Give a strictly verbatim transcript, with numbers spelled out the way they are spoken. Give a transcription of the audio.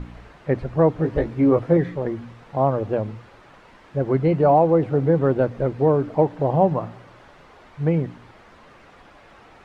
it's appropriate that you officially honor them. That we need to always remember that the word Oklahoma means